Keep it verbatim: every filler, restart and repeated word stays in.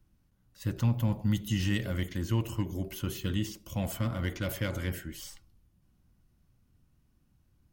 Cette entente mitigée avec les autres groupes socialistes prend fin avec l'affaire Dreyfus.